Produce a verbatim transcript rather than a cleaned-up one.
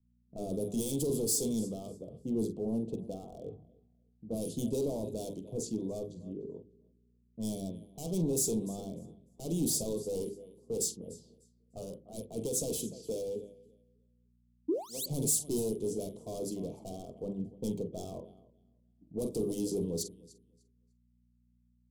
uh, that the angels are singing about, that he was born to die, but he did all of that because he loved you. And having this in mind, how do you celebrate Christmas? Or I, I guess I should say, what kind of spirit does that cause you to have when you think about what the reason was